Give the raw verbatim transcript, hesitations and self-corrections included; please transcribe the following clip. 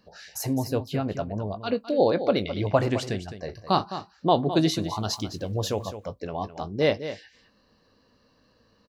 専門性を極めたものがあると、やっぱりね、呼ばれる人になったりとか、まあ僕自身も話聞いてて面白かったっていうのはあったんで、